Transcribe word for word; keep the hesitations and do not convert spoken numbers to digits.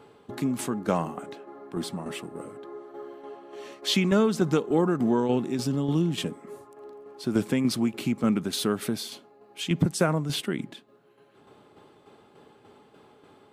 looking for God, Bruce Marshall wrote. She knows that the ordered world is an illusion, so the things we keep under the surface, she puts out on the street.